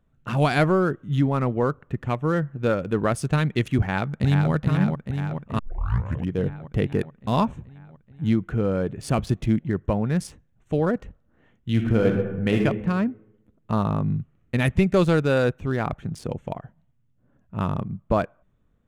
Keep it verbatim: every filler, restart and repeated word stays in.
However you want to work to cover the, the rest of the time, if you have any have, more time, have, any more, um, either have, take it off. You could substitute your bonus for it. You could make up time. Um, and I think those are the three options so far. Um, but